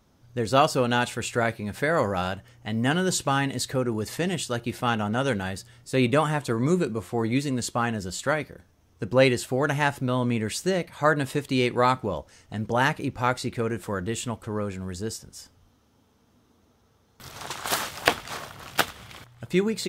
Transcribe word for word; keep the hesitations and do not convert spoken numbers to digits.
There's also a notch for striking a ferro rod, and none of the spine is coated with finish like you find on other knives, so you don't have to remove it before using the spine as a striker. The blade is four point five millimeters thick, hardened to fifty-eight Rockwell, and black epoxy coated for additional corrosion resistance. A few weeks